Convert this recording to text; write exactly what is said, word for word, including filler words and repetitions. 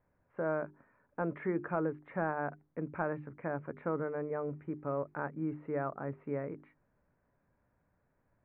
uh, and True Colours Chair in Palliative Care for Children and Young People at U C L I C H.